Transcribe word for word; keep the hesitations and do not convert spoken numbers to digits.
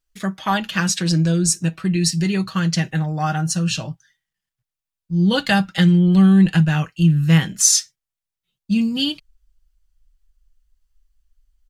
for podcasters and those that produce video content and a lot on social, look up and learn about events. You need